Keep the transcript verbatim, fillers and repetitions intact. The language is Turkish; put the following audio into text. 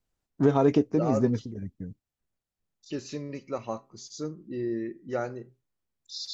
ve hareketlerini Ya izlemesi gerekiyor. kesinlikle haklısın. Ee, yani